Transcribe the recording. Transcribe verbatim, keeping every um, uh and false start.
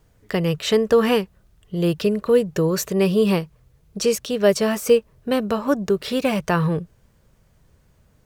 Connection तो है, लेकिन कोई दोस्त नहीं है जिसकी वजह से मैं बहुत दुखी रहता हूँ।